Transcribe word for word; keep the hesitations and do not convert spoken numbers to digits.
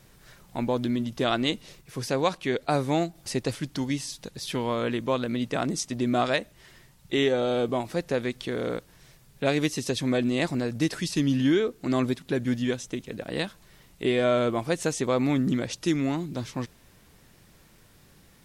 en bord de Méditerranée. Il faut savoir qu'avant cet afflux de touristes sur les bords de la Méditerranée, c'était des marais. Et euh, bah, en fait, avec euh, l'arrivée de ces stations balnéaires, on a détruit ces milieux, on a enlevé toute la biodiversité qu'il y a derrière. Et euh, bah, en fait, ça, c'est vraiment une image témoin d'un changement.